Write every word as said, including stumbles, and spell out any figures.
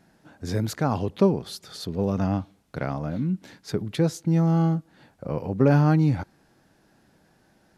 Zemská hotovost, svolaná králem, se účastnila obléhání